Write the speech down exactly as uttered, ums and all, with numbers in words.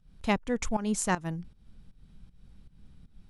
Chapter twenty-seven.